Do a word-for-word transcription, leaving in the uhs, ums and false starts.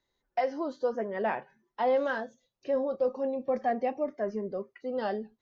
Es justo señalar, además, que junto con importante aportación doctrinal,